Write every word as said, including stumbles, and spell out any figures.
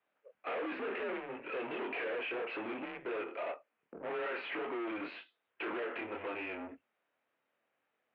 I always like having a little cash, absolutely, but uh, where I struggle is directing the money and